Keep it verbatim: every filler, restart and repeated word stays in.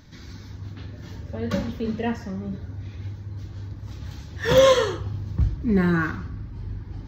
Falta el filtrazo, mira. Nah.